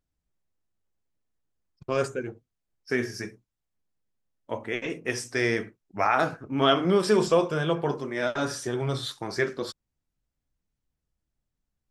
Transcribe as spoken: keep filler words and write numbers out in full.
Todo estéreo. Sí, sí, sí. Ok, este, va. A mí me hubiese gustado tener la oportunidad de asistir a algunos de sus conciertos.